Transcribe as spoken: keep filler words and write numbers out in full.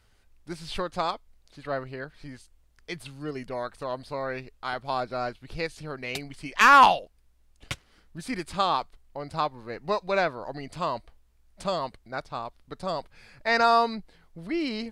This is Short Top. She's right over here. She's. It's really dark, so I'm sorry. I apologize. We can't see her name. We see. Ow! We see the top on top of it. But whatever. I mean, Tomp. Tomp. Not top, but Tomp. And, um, we